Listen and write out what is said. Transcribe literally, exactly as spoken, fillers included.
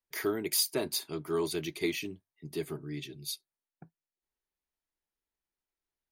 Current extent of girls' education in different regions.